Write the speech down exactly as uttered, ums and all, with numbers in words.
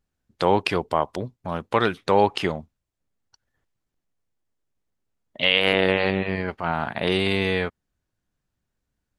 Tokio, papu. Me voy por el Tokio. Epa,